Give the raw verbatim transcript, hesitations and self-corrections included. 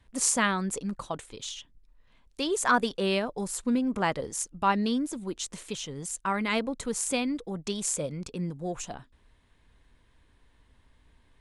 The sounds in codfish. These are the air or swimming bladders by means of which the fishes are enabled to ascend or descend in the water.